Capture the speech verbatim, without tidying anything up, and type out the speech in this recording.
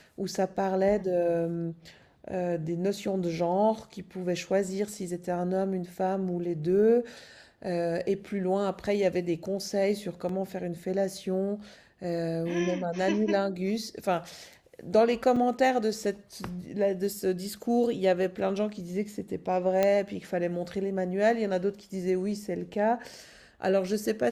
où ça parlait de, euh, des notions de genre, qui pouvaient choisir s'ils étaient un homme, une femme ou les deux. Euh, et plus loin, après, il y avait des conseils sur comment faire une fellation euh, ou même un anilingus. Enfin, dans les commentaires de, cette, là, de ce discours, il y avait plein de gens qui disaient que c'était pas vrai, puis qu'il fallait montrer les manuels. Il y en a d'autres qui disaient oui, c'est le cas. Alors, je sais pas